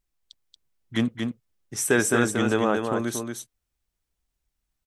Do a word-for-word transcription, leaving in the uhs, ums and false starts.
Gün, gün ister istemez gündeme hakim oluyorsun.